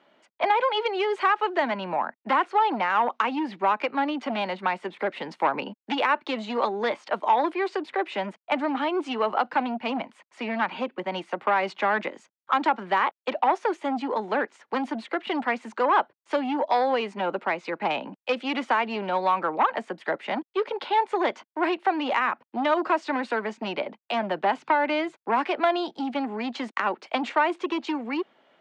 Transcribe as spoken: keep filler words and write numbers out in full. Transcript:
And I don't even use half of them anymore. That's why now I use Rocket Money to manage my subscriptions for me. The app gives you a list of all of your subscriptions and reminds you of upcoming payments, so you're not hit with any surprise charges. On top of that, it also sends you alerts when subscription prices go up, so you always know the price you're paying. If you decide you no longer want a subscription, you can cancel it right from the app. No customer service needed. And the best part is, Rocket Money even reaches out and tries to get you re-